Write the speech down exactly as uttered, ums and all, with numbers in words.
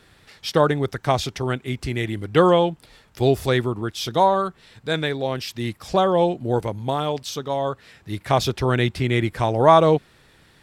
starting with the Casa Torrent eighteen eighty Maduro, full-flavored rich cigar. Then they launched the Claro, more of a mild cigar, the Casa Torrent eighteen eighty Colorado,